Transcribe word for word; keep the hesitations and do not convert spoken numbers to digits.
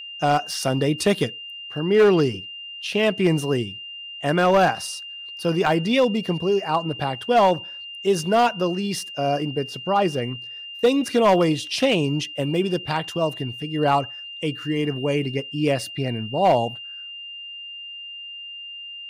Uh, Sunday Ticket, Premier League, Champions League, M L S. So the idea will be completely out in the Pac twelve is not the least uh, a bit surprising. Things can always change, and maybe the Pac twelve can figure out a creative way to get E S P N involved.